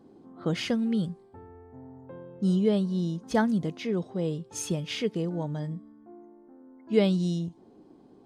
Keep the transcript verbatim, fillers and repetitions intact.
和生命。你愿意将你的智慧显示给我们，愿意